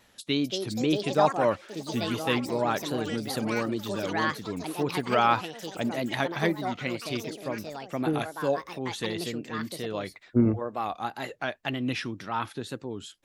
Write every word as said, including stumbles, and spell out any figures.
stage to make his offer? Did you think, well, actually, there's maybe some more images that I want to go and photograph? And, and how, how did you kind of take it from from a, a thought process in, into like mm. more about a, a, an initial draft, I suppose?